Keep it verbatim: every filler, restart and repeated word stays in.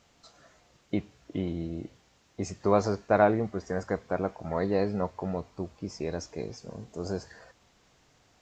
Y, y, y si tú vas a aceptar a alguien, pues tienes que aceptarla como ella es, no como tú quisieras que es, ¿no? Entonces,